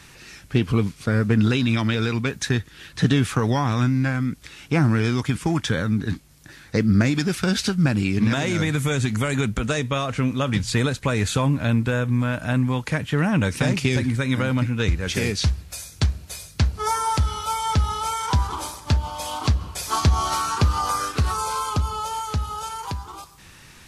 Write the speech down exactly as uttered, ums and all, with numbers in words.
people have uh, been leaning on me a little bit to, to do for a while, and um, yeah, I'm really looking forward to it. And it, it may be the first of many. You never Maybe know. the first. Very good. But Dave Bartram, lovely to see you. Let's play your song, and um, uh, and we'll catch you around. Okay. Thank you. Thank you. Thank you very much indeed. Okay. Cheers.